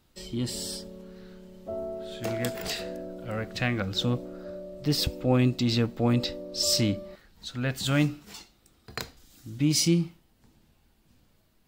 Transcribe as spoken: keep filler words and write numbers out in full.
Yes, so you'll get a rectangle. So this point is your point C. So let's join B C